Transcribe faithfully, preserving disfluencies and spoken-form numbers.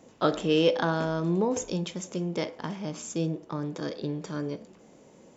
okay uh most interesting that I have seen on the Internet